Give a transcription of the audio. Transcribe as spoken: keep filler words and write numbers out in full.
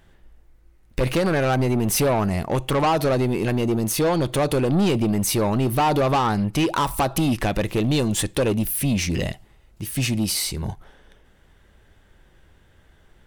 perché non era la mia dimensione. Ho trovato la, la mia dimensione, ho trovato le mie dimensioni, vado avanti a fatica, perché il mio è un settore difficile, difficilissimo.